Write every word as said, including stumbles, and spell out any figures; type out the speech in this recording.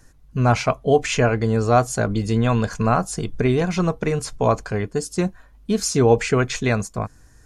Наша общая Организация Объединенных Наций привержена принципу открытости и всеобщего членства.